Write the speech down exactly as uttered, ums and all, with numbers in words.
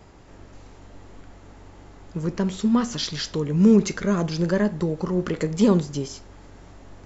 вы там с ума сошли что ли мультик радужный городок рубрика где он здесь